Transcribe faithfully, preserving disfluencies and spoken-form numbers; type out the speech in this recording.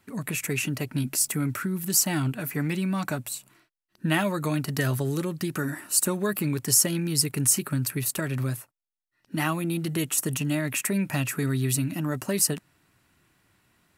orchestration techniques to improve the sound of your MIDI mockups. Now we're going to delve a little deeper, still working with the same music and sequence we've started with. Now we need to ditch the generic string patch we were using and replace it